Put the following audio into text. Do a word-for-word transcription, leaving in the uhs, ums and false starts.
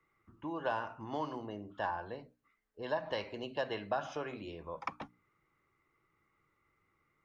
Pittura monumentale e la tecnica del bassorilievo.